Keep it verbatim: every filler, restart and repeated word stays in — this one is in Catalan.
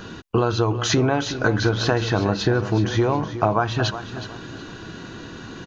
Les auxines exerceixen la seva funció a baixes